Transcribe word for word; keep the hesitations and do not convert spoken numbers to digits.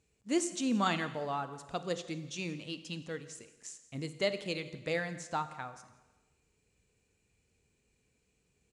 This G minor ballade was published in June eighteen thirty-six and is dedicated to Baron Stockhausen.